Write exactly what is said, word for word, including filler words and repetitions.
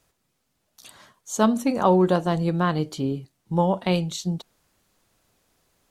Something older than humanity, more ancient.